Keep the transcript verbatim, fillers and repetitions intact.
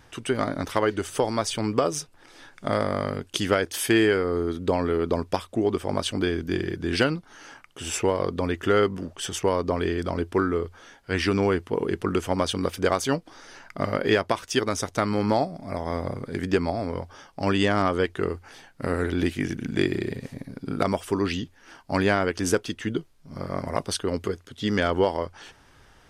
tout un, un travail de formation de base euh, qui va être fait euh, dans le dans le parcours de formation des, des, des jeunes, que ce soit dans les clubs ou que ce soit dans les dans les pôles régionaux et, et pôles de formation de la fédération. Euh, et à partir d'un certain moment, alors euh, évidemment euh, en lien avec euh, les, les, la morphologie, en lien avec les aptitudes, euh, voilà, parce qu'on peut être petit mais avoir euh,